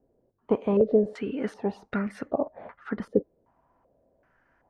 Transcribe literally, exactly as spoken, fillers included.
The agency is responsible for the